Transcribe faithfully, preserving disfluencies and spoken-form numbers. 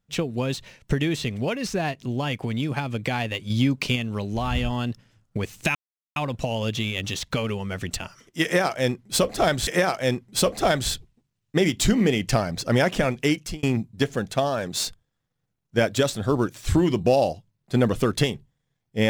Mitchell was producing. What is that like when you have a guy that you can rely on without apology and just go to him every time? Yeah, and sometimes, yeah, and sometimes maybe too many times. I mean, I counted eighteen different times that Justin Herbert threw the ball to number thirteen. And